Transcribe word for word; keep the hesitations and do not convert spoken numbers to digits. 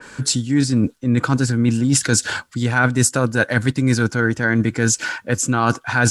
to use in, in the context of Middle East, because we have this thought that everything is authoritarian because it's not has